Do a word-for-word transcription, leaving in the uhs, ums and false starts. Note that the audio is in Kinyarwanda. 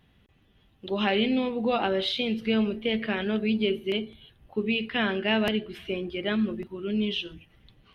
Ngo hari n'ubwo abashinzwe umutekano bigeze kubikanga bari gusengera mu bihuru nijoro.